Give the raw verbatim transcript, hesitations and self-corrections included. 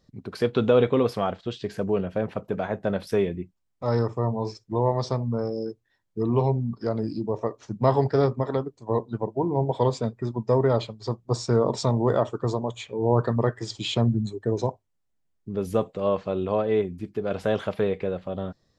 انتوا كسبتوا الدوري كله بس ما عرفتوش تكسبونا، فاهم؟ فبتبقى حته نفسيه دي. ايوه فاهم قصدي، اللي هو مثلا آه، يقول لهم يعني يبقى ف- في دماغهم كده، دماغ لعيبه ليفربول اللي هم خلاص يعني كسبوا الدوري عشان بس بس ارسنال وقع في كذا ماتش وهو كان مركز في الشامبيونز وكده، صح؟ بالظبط اه. فاللي هو ايه، دي بتبقى رسائل خفيه كده. فانا